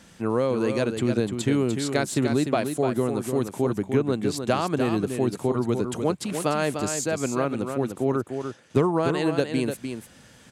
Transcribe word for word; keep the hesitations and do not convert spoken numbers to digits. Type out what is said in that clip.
in a row. They got it to within two. And Scott City would lead by four going in the fourth quarter, but Goodland just dominated the fourth quarter with a twenty-five to seven run in the fourth quarter. Their run ended up being